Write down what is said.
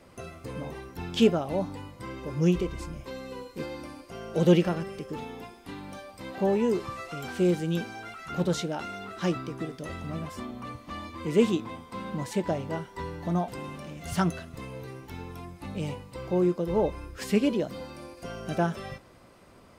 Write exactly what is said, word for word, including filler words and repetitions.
牙をこう向いてですね踊りかかってくる、こういうフェーズに今年が入ってくると思います。ぜひもう世界がこの惨禍、こういうことを防げるように、また